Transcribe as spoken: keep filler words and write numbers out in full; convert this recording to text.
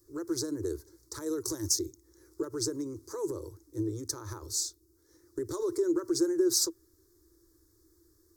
Representative Tyler Clancy, representing Provo in the Utah House. Republican Representative